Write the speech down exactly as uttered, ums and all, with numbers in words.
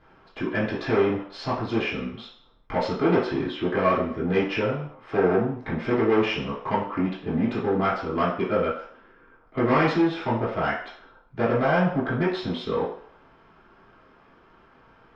to entertain suppositions, possibilities regarding the nature, form, configuration of concrete, immutable matter like the earth, arises from the fact that a man who commits himself